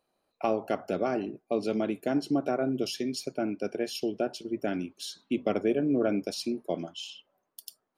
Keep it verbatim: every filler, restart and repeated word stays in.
Al capdavall, els americans mataren dos-cents setanta-tres soldats britànics i perderen noranta-cinc homes.